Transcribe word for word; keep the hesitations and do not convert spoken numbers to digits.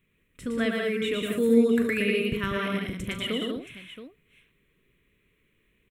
to leverage your full creative power and potential.